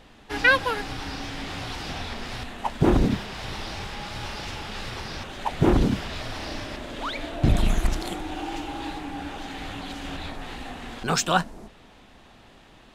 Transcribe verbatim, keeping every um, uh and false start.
Ну что?